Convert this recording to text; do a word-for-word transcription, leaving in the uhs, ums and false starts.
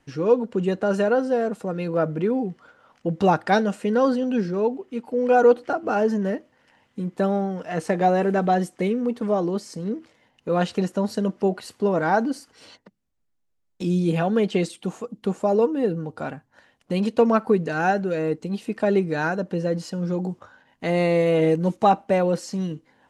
jogo podia estar zero a zero. O Flamengo abriu o placar no finalzinho do jogo e com um garoto da base, né? Então, essa galera da base tem muito valor, sim. Eu acho que eles estão sendo pouco explorados. E realmente é isso que tu, fa- tu falou mesmo, cara. Tem que tomar cuidado, é, tem que ficar ligado, apesar de ser um jogo é, no papel assim.